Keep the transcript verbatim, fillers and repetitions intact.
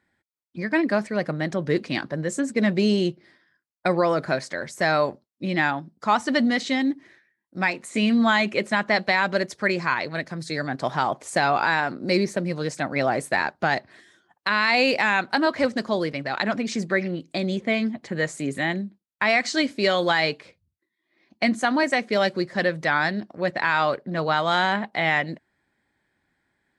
you're going to go through like a mental boot camp, and this is going to be a roller coaster. So, you know, cost of admission might seem like it's not that bad, but it's pretty high when it comes to your mental health. So um, maybe some people just don't realize that, but I, um, I'm okay with Nicole leaving though. I don't think she's bringing anything to this season. I actually feel like in some ways, I feel like we could have done without Noella and